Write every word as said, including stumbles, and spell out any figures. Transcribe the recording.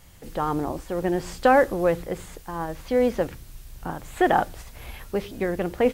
abdominals. So we're going to start with a uh, series of uh, sit-ups. With you're going to place